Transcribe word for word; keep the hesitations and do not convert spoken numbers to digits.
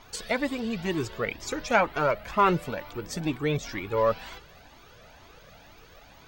Everything he did is great. Search out uh, Conflict with Sidney Greenstreet, or